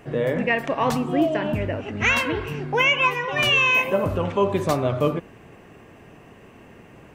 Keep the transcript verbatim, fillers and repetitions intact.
There. We gotta put all these leaves on here though. Can you help me? We're gonna win! Don't, don't focus on that. Focus.